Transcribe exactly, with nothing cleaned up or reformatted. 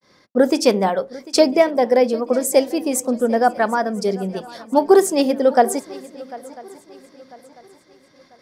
మృతి చెందాడు. Check dam దగ్గర యువకుడు సెల్ఫీ తీసుకుంటుండగా ప్రమాదం జరిగింది. ముగ్గురు స్నేహితులు కలిసి